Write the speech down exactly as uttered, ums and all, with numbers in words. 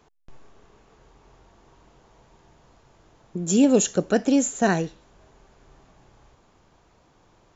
девушка потрясай